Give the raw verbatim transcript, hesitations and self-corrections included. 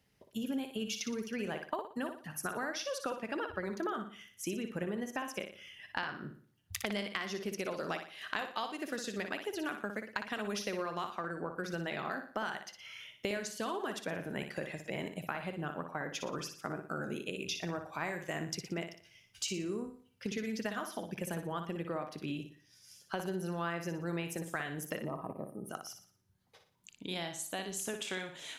even at age two or three, like, oh, no, that's not where our shoes go. Pick them up, bring them to mom. See, we put them in this basket. Um, and then as your kids get older, like I, I'll be the first to admit, my kids are not perfect. I kind of wish they were a lot harder workers than they are, but they are so much better than they could have been if I had not required chores from an early age and required them to commit to contributing to the household, because I want them to grow up to be husbands and wives and roommates and friends that know how to care for themselves. Yes, that is so true.